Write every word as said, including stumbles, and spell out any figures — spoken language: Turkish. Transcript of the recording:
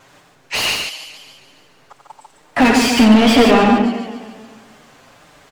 Kaç gün yaşarım?